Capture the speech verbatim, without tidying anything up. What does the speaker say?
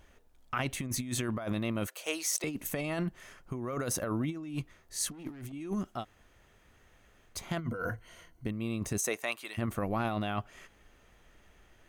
iTunes user by the name of K-State Fan, who wrote us a really sweet review. Uh, September. Been meaning to say thank you to him for a while now.